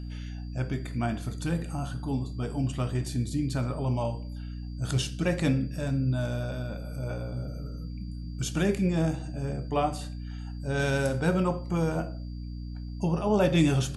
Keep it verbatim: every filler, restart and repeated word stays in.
heb ik mijn vertrek aangekondigd bij Omslagit. Sindsdien zijn er allemaal gesprekken en uh, uh, besprekingen uh, plaats. Uh, we hebben op, uh, over allerlei dingen gesproken.